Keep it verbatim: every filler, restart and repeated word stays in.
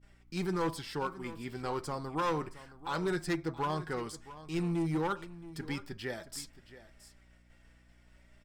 Even though it's a short even week, though even though it's on the road, on the road I'm going to take the Broncos, take the Broncos in New York, in New York to beat the Jets. To beat the Jets.